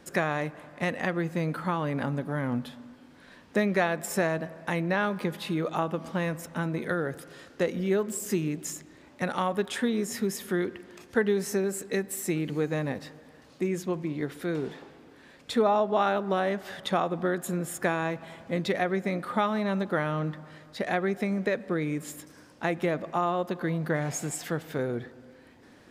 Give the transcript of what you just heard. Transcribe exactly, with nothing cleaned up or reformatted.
sky and everything crawling on the ground. Then God said, I now give to you all the plants on the earth that yield seeds, and all the trees whose fruit produces its seed within it. These will be your food. To all wildlife, to all the birds in the sky, and to everything crawling on the ground, to everything that breathes, I give all the green grasses for food.